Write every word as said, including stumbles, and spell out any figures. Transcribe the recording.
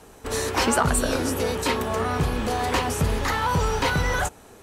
She's awesome.